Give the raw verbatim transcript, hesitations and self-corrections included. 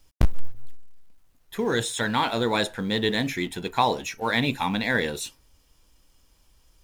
Tourists are not otherwise permitted entry to the college or any common areas.